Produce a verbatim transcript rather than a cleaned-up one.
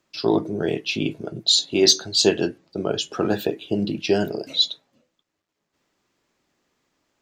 Extraordinary achievements, he is considered the most prolific Hindi journalist.